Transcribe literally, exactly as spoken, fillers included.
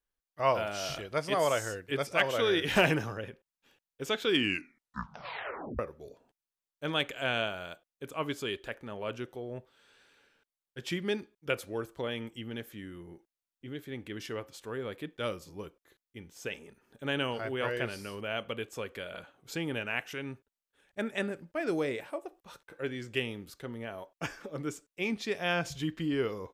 Oh uh, shit! That's not what I heard. It's That's not actually, what I heard. I know, right? It's actually incredible, and like, uh, it's obviously a technological achievement that's worth playing, even if you, even if you didn't give a shit about the story. Like, it does look insane, and I know High we praise. all kind of know that, but it's like uh, seeing it in action. And and by the way, how the fuck are these games coming out on this ancient ass G P U?